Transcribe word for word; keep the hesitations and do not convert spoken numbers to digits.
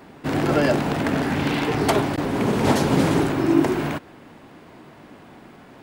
Allora, ja.